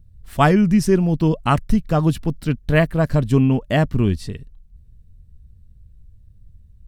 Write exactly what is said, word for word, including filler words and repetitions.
ফাইলদিসের মতো আর্থিক কাগজপত্রের ট্র্যাক রাখার জন্য অ্যাপ রয়েছে।